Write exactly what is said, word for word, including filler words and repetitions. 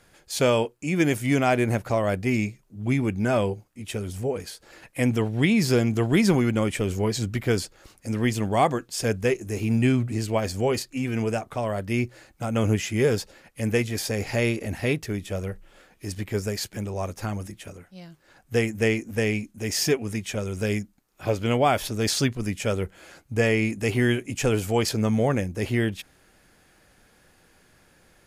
So even if you and I didn't have caller I D, we would know each other's voice. And the reason, the reason we would know each other's voice is because, and the reason Robert said they, that he knew his wife's voice even without caller I D, not knowing who she is, and they just say hey and hey to each other, is because they spend a lot of time with each other. Yeah. They they they they sit with each other. They husband and wife, so they sleep with each other. They they hear each other's voice in the morning. They hear